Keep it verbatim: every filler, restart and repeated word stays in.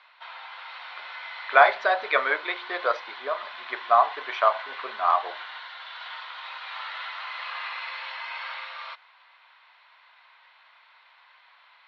Gleichzeitig ermöglichte das Gehirn die geplante Beschaffung von Nahrung.